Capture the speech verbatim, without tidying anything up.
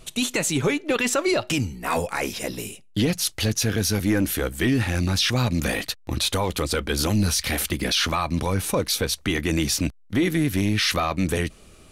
Nicht, dass ich heute noch reserviere. Genau, Eicherle. Jetzt Plätze reservieren für Wilhelmers Schwabenwelt und dort unser besonders kräftiges Schwabenbräu Volksfestbier genießen. w w w punkt schwabenwelt punkt de